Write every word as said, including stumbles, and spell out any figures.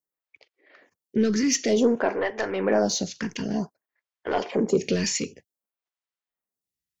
No existeix un carnet de membre de Softcatalà, en el sentit clàssic.